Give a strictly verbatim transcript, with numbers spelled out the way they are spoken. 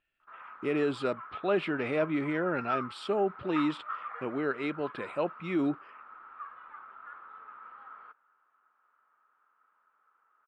It is a pleasure to have you here, and I'm so pleased that we're able to help you